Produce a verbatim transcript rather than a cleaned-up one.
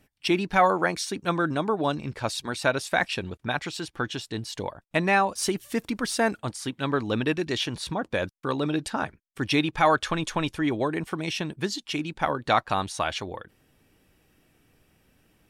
J D Power ranks Sleep Number number one in customer satisfaction with mattresses purchased in-store. And now, save fifty percent on Sleep Number Limited Edition smart beds for a limited time. For J D Power twenty twenty-three award information, visit j d power dot com slash award.